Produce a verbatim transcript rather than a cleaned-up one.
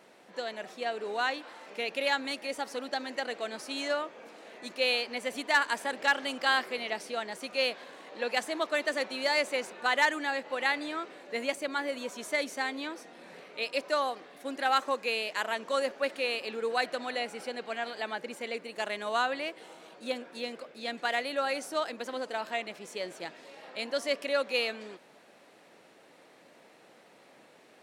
de Energía de Uruguay, que créanme que es absolutamente reconocido y que necesita hacer carne en cada generación. Así que lo que hacemos con estas actividades es parar una vez por año, desde hace más de dieciséis años. Eh, esto fue un trabajo que arrancó después que el Uruguay tomó la decisión de poner la matriz eléctrica renovable y en, y en, y en paralelo a eso empezamos a trabajar en eficiencia. Entonces creo que